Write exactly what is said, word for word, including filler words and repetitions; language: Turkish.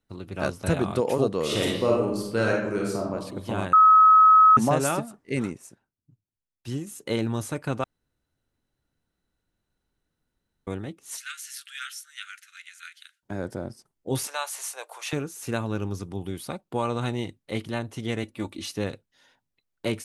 Ya, biraz da tabii ya. do- o da Çok doğru. şey. Zıplar zıplayarak vuruyorsan başka falan. Yani Mastiff mesela en iyisi. biz elmasa kadar ölmek silah sesi duyarsın ya haritada gezerken. Evet, evet. O silah sesine koşarız silahlarımızı bulduysak. Bu arada hani eklenti gerek yok işte